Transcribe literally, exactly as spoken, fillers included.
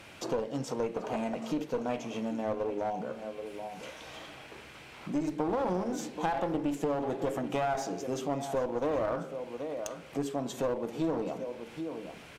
to insulate the pan. It keeps the nitrogen in there a little longer. These balloons happen to be filled with different gases. This one's filled with air. This one's filled with helium.